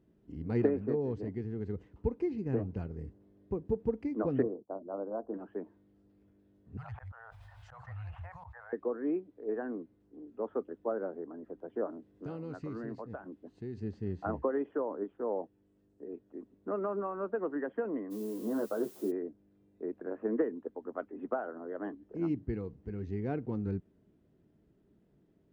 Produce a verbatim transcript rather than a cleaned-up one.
y Mayra sí, Mendoza, sí, sí, y qué sé yo, qué sé yo. ¿Por qué llegaron sí. tarde? ¿Por, por, por qué no cuando... sé, la, la verdad que no sé. No sé, pero que recorrí eran dos o tres cuadras de manifestación. No, no, una sí, columna sí, importante. Sí, sí, sí, sí. A lo mejor eso, eso este, no, no, no, no tengo explicación ni, ni, ni me parece eh, trascendente, porque participaron, obviamente, ¿no? Sí, pero, pero llegar cuando el